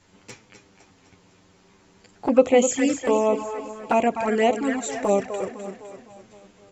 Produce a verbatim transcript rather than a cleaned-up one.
кубок россии по парапланерному спорту